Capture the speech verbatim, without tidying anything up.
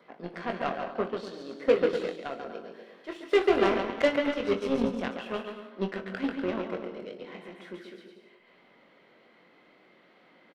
你看到的，或者是你特意选到的那个，就是最后来跟跟这个经理讲说，你可不可以不要跟着那个女孩子出去？